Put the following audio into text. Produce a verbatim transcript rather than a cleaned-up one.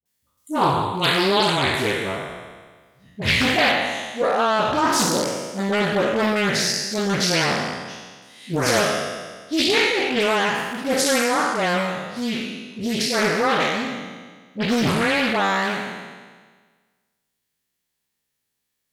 Oh, like a lot of my kid, right? Well, uh, possibly. And then, but when there's, when there's challenge. Right. So, he did make me laugh, because during lockdown, he, he started running, and he ran by